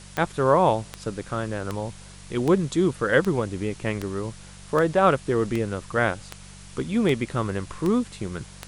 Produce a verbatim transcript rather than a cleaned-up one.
"After all," said the kind animal, "it wouldn't do for everyone to be a kangaroo, for I doubt if there would be enough grass. But you may become an improved human,